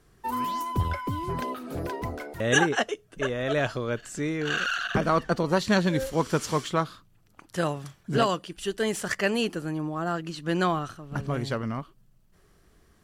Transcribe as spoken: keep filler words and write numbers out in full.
יאלי, יאלי, אנחנו רצים. את רוצה שנייה שנפרוק את הצחוק שלך? טוב. לא, כי פשוט אני שחקנית, אז אני אמורה להרגיש בנוח. את מרגישה בנוח?